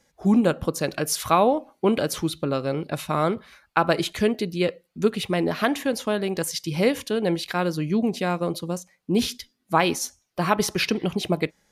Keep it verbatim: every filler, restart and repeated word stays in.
hundert Prozent als Frau und als Fußballerin erfahren. Aber ich könnte dir wirklich meine Hand für ins Feuer legen, dass ich die Hälfte, nämlich gerade so Jugendjahre und sowas, nicht weiß. Da habe ich es bestimmt noch nicht mal